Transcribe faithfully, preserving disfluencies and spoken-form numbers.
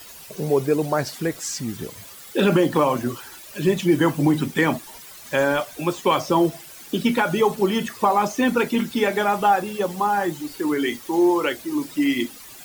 um modelo mais flexível? Veja bem, Cláudio, a gente viveu por muito tempo é, uma situação em que cabia ao político falar sempre aquilo que agradaria mais o seu eleitor, aquilo que